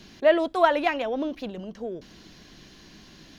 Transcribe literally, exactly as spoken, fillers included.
แล้วรู้ตัวหรือยังเนี่ยว่ามึงผิดหรือมึงถูก